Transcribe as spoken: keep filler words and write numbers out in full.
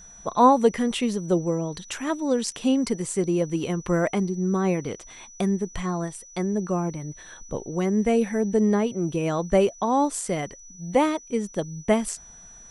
From all the countries of the world, travelers came to the city of the emperor and admired it, and the palace and the garden. But when they heard the nightingale, they all said, "That is the best